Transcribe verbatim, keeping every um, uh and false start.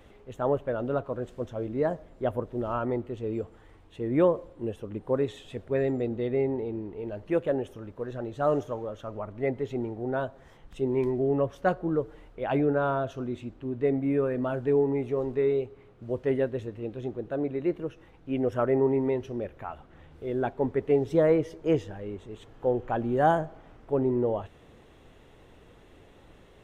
Estábamos esperando la corresponsabilidad y afortunadamente se dio. Se dio, nuestros licores se pueden vender en, en, en Antioquia, nuestros licores anisados, nuestros aguardientes sin, ninguna, sin ningún obstáculo. Eh, hay una solicitud de envío de más de un millón de botellas de setecientos cincuenta mililitros y nos abren un inmenso mercado. Eh, la competencia es esa, es, es con calidad, con innovación.